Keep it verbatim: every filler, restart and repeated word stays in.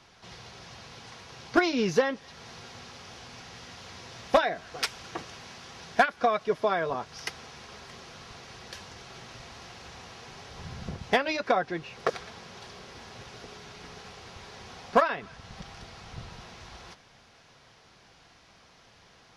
Present. Fire. Half cock your firelocks. Handle your cartridge. Prime.